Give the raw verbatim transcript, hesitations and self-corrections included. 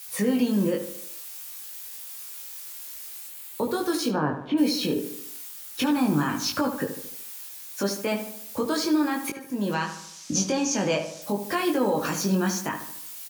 ツーリング。おととしは九州、去年は四国、そして今年の夏休みは自転車で北海道を走りました。